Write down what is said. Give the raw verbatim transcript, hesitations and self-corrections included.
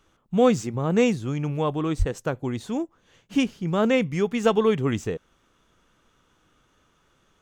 মই যিমানেই জুই নুমুৱাবলৈ চেষ্টা কৰিছো, সি সিমানেই বিয়পি যাবলৈ ধৰিছে।